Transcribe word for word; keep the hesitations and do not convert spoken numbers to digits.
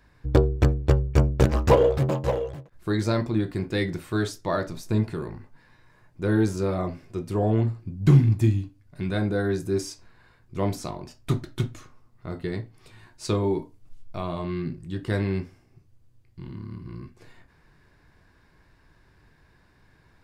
For example, you can take the first part of Stinky Room. There is uh, the drone, dum-dee, and then there is this drum sound, tup-tup, okay? So um, you can... Mm,